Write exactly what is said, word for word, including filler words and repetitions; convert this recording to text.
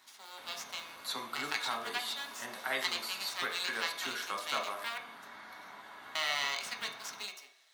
Zum Glück habe ich Enteisungsspray für das Türschloss dabei.